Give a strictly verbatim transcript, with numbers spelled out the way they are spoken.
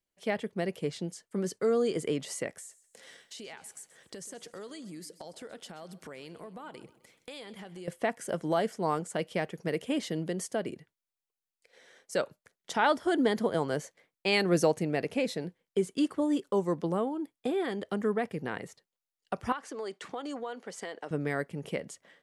psychiatric medications from as early as age six. She asks, does such early use alter a child's brain or body? And have the effects of lifelong psychiatric medication been studied? So, childhood mental illness and resulting medication is equally overblown and underrecognized. Approximately twenty-one percent of American kids